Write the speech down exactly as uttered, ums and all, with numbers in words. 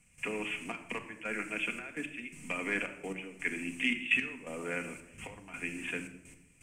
Los más propietarios nacionales, sí, va a haber apoyo crediticio, va a haber formas de incentivar